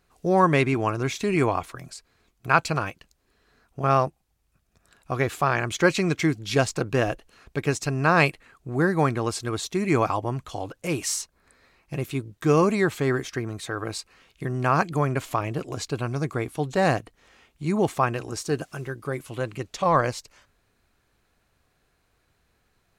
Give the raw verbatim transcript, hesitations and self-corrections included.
Or maybe one of their studio offerings. Not tonight. Well, okay, fine. I'm stretching the truth just a bit because tonight we're going to listen to a studio album called Ace. And if you go to your favorite streaming service, you're not going to find it listed under the Grateful Dead. You will find it listed under Grateful Dead guitarist